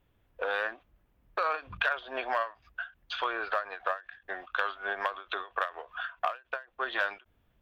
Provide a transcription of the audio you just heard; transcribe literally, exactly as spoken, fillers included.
To każdy niech ma swoje zdanie, tak? Każdy ma do tego prawo. Ale tak jak powiedziałem,